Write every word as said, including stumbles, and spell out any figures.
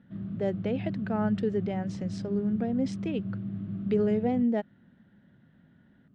that they had gone to the dancing saloon by mistake, believing that